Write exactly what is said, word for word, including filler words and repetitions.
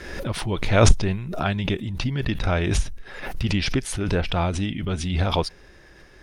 erfuhr Kerstin einige intime Details, die die Spitzel der Stasi über sie heraus